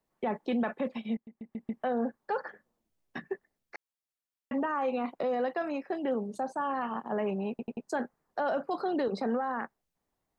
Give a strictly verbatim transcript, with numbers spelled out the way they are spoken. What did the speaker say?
อยากกินแบบเผ็ดๆเออก็ทานได้ไงเออแล้วก็มีเครื่องดื่มซ่าๆอะไรอย่างงี้ส่วนเออเออพวกเครื่องดื่มฉันว่า